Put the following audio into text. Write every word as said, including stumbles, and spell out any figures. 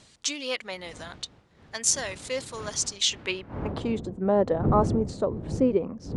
Juliet may know that, and so, fearful lest he should be accused of the murder, asked me to stop the proceedings.